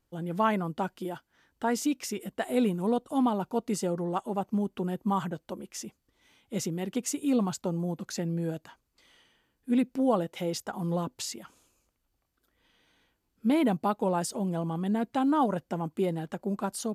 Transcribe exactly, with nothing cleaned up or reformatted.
ja vainon takia tai siksi, että elinolot omalla kotiseudulla ovat muuttuneet mahdottomiksi, esimerkiksi ilmastonmuutoksen myötä. Yli puolet heistä on lapsia. Meidän pakolaisongelmamme näyttää naurettavan pieneltä, kun katsoo